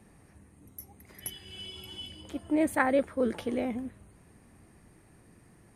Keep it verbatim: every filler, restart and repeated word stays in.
कितने सारे फूल खिले हैं।